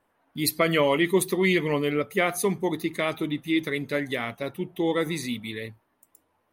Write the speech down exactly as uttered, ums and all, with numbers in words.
Gli spagnoli costruirono nella piazza un porticato di pietra intagliata tuttora visibile.